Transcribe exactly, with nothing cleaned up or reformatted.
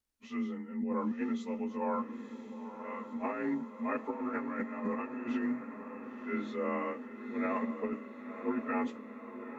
and, and what our maintenance levels are. Uh, my my program right now that I'm using is uh, went out and put forty pounds